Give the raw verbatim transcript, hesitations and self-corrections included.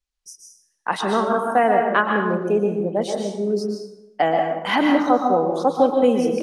عشان أعرف فعلًا أعمل نتايج ببلاش ريفيوز آآ أهم خطوة والخطوة الbasic